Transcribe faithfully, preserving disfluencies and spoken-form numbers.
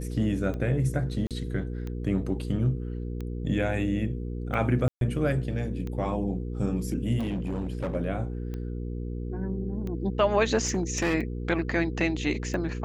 pesquisa, até estatística tem um pouquinho, e aí abre bastante o leque, né, de qual ramo seguir, de onde trabalhar. Então hoje, assim, você, pelo que eu entendi que você me